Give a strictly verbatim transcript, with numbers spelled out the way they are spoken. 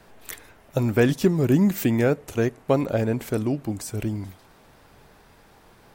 An welchem Ringfinger trägt man einen Verlobungsring?